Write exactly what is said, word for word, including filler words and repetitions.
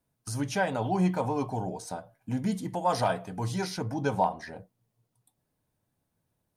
Звичайна логіка великороса: любіть і поважайте, бо гірше буде вам же.